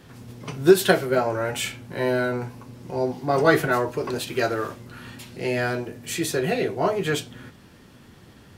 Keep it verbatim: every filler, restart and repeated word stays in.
this type of Allen wrench, and well, my wife and I were putting this together, and she said, hey, why don't you just